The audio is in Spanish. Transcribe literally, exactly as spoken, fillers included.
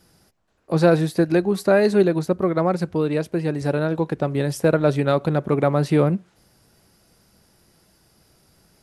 O sea, si a usted le gusta eso y le gusta programar, se podría especializar en algo que también esté relacionado con la programación.